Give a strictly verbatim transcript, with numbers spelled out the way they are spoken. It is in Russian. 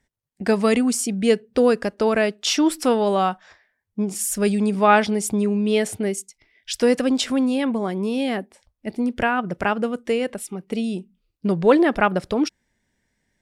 говорю себе той, которая чувствовала свою неважность, неуместность, что этого ничего не было. Нет, это неправда. Правда вот это, смотри. Но больная правда в том, что